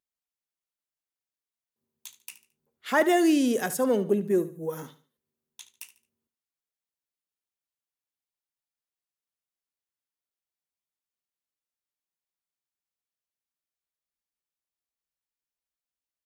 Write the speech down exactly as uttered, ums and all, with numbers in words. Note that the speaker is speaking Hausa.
Hadari a saman gulbin ruwa.